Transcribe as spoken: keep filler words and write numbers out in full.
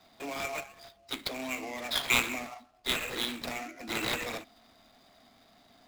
Então agora as firmas, dia trinta de década,